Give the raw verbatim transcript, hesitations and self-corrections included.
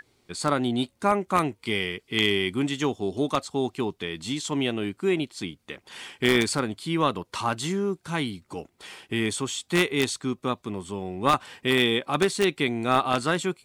さらに日韓関係、えー、軍事情報包括法協定 ジーソミア の行方について、えー、さらにキーワード多重介護、えー、そして、えー、スクープアップのゾーンは、えー、安倍政権が在職期